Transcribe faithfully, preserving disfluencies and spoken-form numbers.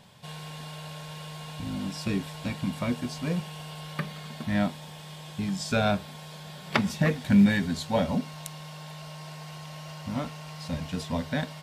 Uh, let's see if that can focus there. Now, his, uh, his head can move as well. Alright, so just like that.